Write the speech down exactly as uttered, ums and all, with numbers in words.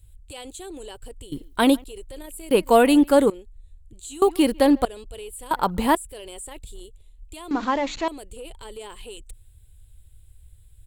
त्यांच्या मुलाखती आणि कीर्तनाचे रेकॉर्डिंग करून ज्यू कीर्तन परंपरेचा अभ्यास करण्यासाठी त्या महाराष्ट्रामध्ये आल्या आहेत.